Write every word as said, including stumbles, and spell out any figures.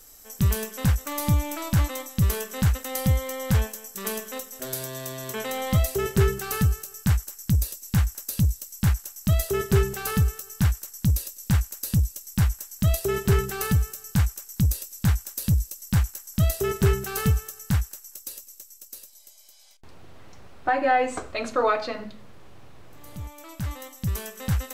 Bye guys, thanks for watching.